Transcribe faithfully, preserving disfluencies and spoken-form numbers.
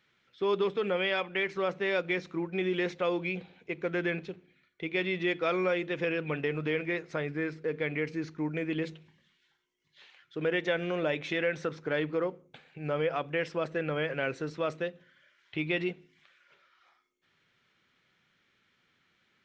ਸੋ ਦੋਸਤੋ ਨਵੇਂ ਅਪਡੇਟਸ ਵਾਸਤੇ ਅੱਗੇ ਸਕਰੂਟਨੀ ਦੀ ਲਿਸਟ ਆਊਗੀ ਇੱਕ ਅੱਧੇ ਦਿਨ 'ਚ, ਠੀਕ ਹੈ ਜੀ। ਜੇ ਕੱਲ੍ਹ ਆਈ ਤਾਂ ਫਿਰ ਮੰਡੇ ਨੂੰ ਦੇਣਗੇ ਸਾਇੰਸ ਦੇ ਕੈਂਡੀਡੇਟਸ ਦੀ ਸਕਰੂਟਨੀ ਦੀ ਲਿਸਟ। ਸੋ ਮੇਰੇ ਚੈਨਲ ਨੂੰ ਲਾਈਕ ਸ਼ੇਅਰ ਐਂਡ ਸਬਸਕ੍ਰਾਈਬ ਕਰੋ ਨਵੇਂ ਅਪਡੇਟਸ ਵਾਸਤੇ, ਨਵੇਂ ਐਨਾਲਿਸਿਸ ਵਾਸਤੇ, ਠੀਕ ਹੈ ਜੀ।